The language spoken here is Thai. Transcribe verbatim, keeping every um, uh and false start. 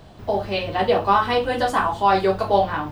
โอเคแล้วเดี๋ยวก็ให้เพื่อนเจ้าสาวคอยยกกระโปรงเอา